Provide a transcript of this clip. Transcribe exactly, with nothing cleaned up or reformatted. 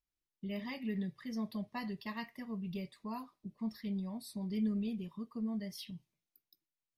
Les règles ne présentant pas de caractère obligatoire ou contraignant sont dénommées des recommandations.